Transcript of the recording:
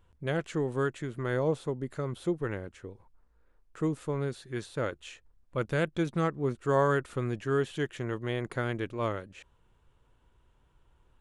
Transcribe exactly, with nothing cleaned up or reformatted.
Natural virtues may also become supernatural. Truthfulness is such, but that does not withdraw it from the jurisdiction of mankind at large.